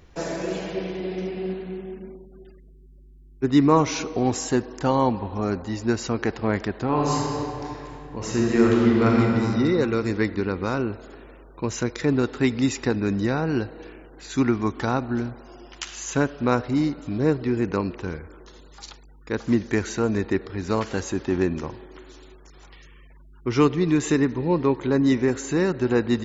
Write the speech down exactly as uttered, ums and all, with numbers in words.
Le dimanche onze septembre mille neuf cent quatre-vingt-quatorze, Monseigneur Guy-Marie Billet, alors évêque de Laval, consacrait notre église canoniale sous le vocable « Sainte Marie, Mère du Rédempteur ». quatre mille personnes étaient présentes à cet événement. Aujourd'hui, nous célébrons donc l'anniversaire de la dédicace